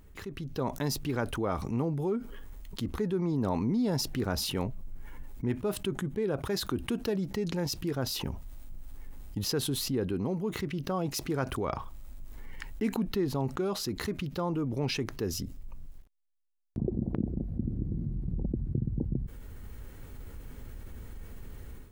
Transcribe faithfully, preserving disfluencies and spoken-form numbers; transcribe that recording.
crépitants inspiratoires nombreux qui prédominent en mi-inspiration, mais peuvent occuper la presque totalité de l'inspiration. Ils s'associent à de nombreux crépitants expiratoires. Écoutez en chœur ces crépitants de bronchectasie.